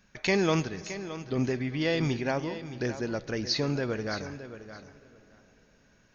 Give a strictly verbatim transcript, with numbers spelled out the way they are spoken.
Aquí en Londres, donde vivía emigrado desde la traición de Vergara.